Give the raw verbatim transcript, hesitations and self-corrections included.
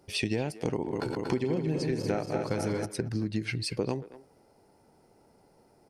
всю диаспору, как путеводная звезда оказывается блудившимся потомкам.